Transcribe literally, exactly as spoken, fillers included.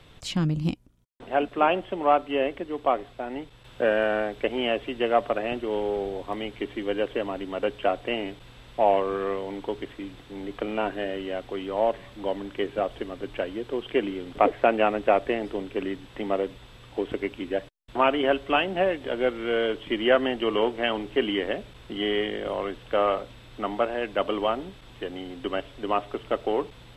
शामिल हैं। हेल्पलाइन से मुराद ये है कि जो पाकिस्तानी कहीं ऐसी जगह पर हैं जो हमें किसी वजह से हमारी मदद चाहते हैं और उनको किसी निकलना है या कोई और गवर्नमेंट के हिसाब से मदद चाहिए, तो उसके लिए पाकिस्तान जाना चाहते हैं तो उनके लिए जितनी मदद हो सके की जाए। हमारी हेल्पलाइन है, अगर सीरिया में जो लोग हैं उनके लिए है ये, और इसका नंबर है डबल वन यानी दमास्कस का कोड